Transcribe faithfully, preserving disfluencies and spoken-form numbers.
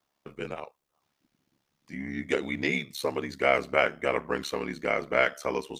have been out. You get, we need some of these guys back. Got to bring some of these guys back. Tell us what's